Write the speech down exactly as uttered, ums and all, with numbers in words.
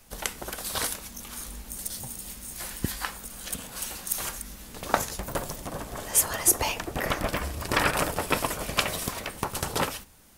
This one is pink.